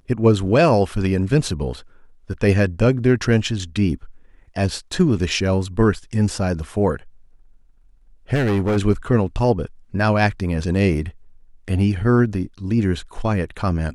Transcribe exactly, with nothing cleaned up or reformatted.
It was well for the Invincibles that they had dug their trenches deep, as two of the shells burst inside the fort. Harry was with Colonel Talbot, now acting as an aide, and he heard the leader's quiet comment,